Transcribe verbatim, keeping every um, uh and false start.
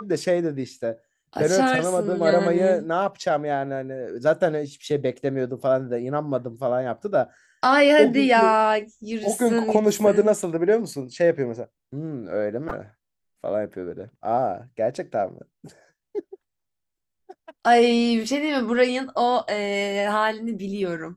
de şey dedi işte. Ben öyle tanımadığım yani. Aramayı ne yapacağım yani hani zaten hiçbir şey beklemiyordum falan dedi. İnanmadım falan yaptı da. Ay hadi günkü, ya yürüsün. O gün konuşmadı yürüsün. Nasıldı biliyor musun? Şey yapıyor mesela. Hmm, öyle mi? Falan yapıyor böyle. Aa gerçekten mi? Ay bir şey değil mi? Burayın o e, halini biliyorum.